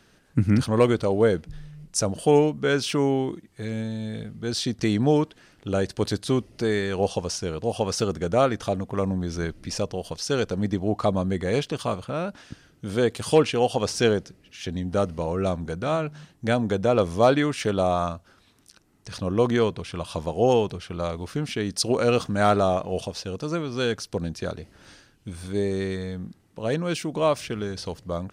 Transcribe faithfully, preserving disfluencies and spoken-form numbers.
mm-hmm. טכנולוגיות הווב, צמחו באיזשהו, באיזושהי תאימות להתפוצצות רוחב הסרט. רוחב הסרט גדל, התחלנו כולנו מאיזה פיסת רוחב סרט, תמיד דיברו כמה מגה יש לך וכן, וככל שרוחב הסרט שנמדד בעולם גדל, גם גדל הvalue של הטכנולוגיות או של החברות או של הגופים שייצרו ערך מעל הרוחב סרט הזה, וזה אקספוננציאלי. וראינו איזשהו גרף של סופטבנק,